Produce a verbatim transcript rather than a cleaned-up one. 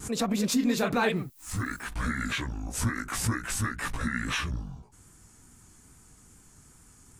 Ich hab mich entschieden, ich halt bleiben. Fick Patient, fick, fick, fick Patient.